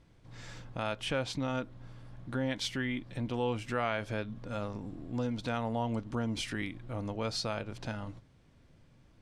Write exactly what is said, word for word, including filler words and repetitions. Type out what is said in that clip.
Uh, Chestnut, Grant Street, and Delos Drive had uh, limbs down along with Brim Street on the west side of town.